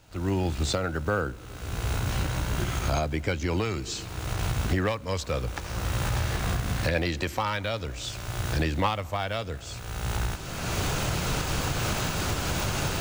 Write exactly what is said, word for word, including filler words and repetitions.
The rules with Senator Byrd, uh, because you'll lose. He wrote most of them. And he's defined others. And he's modified others.